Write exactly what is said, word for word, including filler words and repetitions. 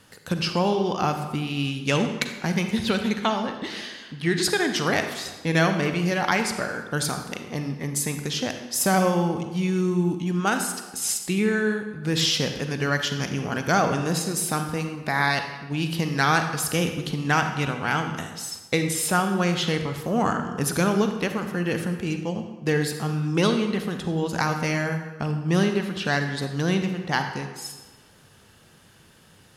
control of the yoke, I think that's what they call it, you're just going to drift, you know, maybe hit an iceberg or something and, and sink the ship. So you you must steer the ship in the direction that you want to go. And this is something that we cannot escape. We cannot get around this. In some way, shape, or form. It's going to look different for different people. There's a million different tools out there, a million different strategies, a million different tactics.